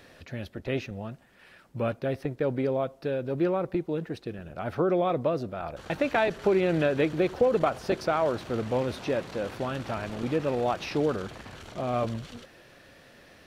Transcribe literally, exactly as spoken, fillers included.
the transportation one. But I think there'll be a lot. Uh, there'll be a lot of people interested in it. I've heard a lot of buzz about it. I think I put in. Uh, they they quote about six hours for the bonus jet uh, flying time, and we did it a lot shorter. Um,